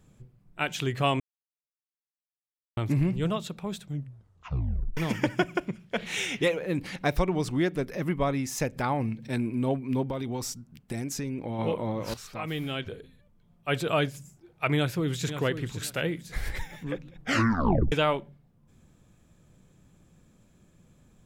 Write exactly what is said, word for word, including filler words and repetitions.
actually calm. Mm-hmm. You're not supposed to. No. Yeah, and I thought it was weird that everybody sat down and no nobody was dancing or. Well, or, or stuff. I mean, I, I, I, I mean, I thought it was just I mean, great people stayed without.